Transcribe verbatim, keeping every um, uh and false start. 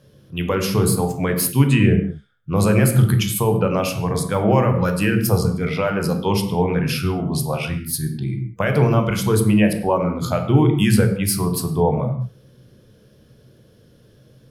небольшой self-made студии, но за несколько часов до нашего разговора владельца задержали за то, что он решил возложить цветы. Поэтому нам пришлось менять планы на ходу и записываться дома.